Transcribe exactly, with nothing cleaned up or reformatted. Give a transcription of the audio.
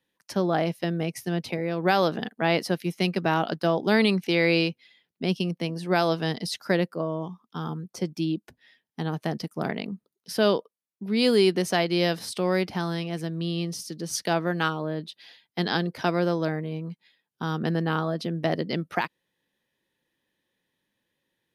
to life and makes the material relevant, right? So if you think about adult learning theory, making things relevant is critical um, to deep and authentic learning. So really, this idea of storytelling as a means to discover knowledge and uncover the learning um, and the knowledge embedded in practice.